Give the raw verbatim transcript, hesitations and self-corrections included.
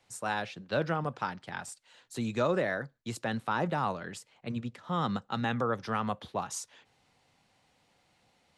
slash the drama podcast. So you go there, you spend five dollars, and you become a member of Drama Plus.